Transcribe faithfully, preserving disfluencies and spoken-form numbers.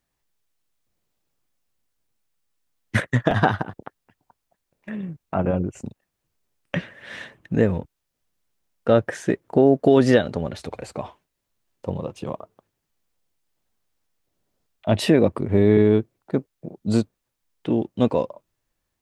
あるあるですね。でも、学生、高校時代の友達とかですか？友達は。あ、中学、へえ、結構ずっと、なんか、